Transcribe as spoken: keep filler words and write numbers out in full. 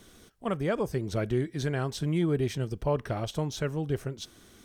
One of the other things I do is announce a new edition of the podcast on several different